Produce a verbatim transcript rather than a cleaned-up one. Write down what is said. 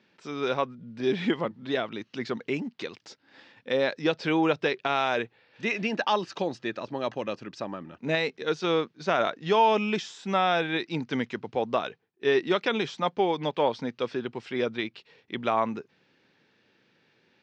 så hade det ju varit jävligt liksom enkelt. Eh, jag tror att det är... Det, det är inte alls konstigt att många poddar tar upp samma ämne. Nej, alltså så här. Jag lyssnar inte mycket på poddar. Eh, jag kan lyssna på något avsnitt av Filip och Fredrik ibland.